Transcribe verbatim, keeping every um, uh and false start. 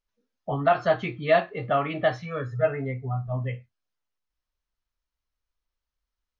Hondartza txikiak eta orientazio ezberdinekoak daude.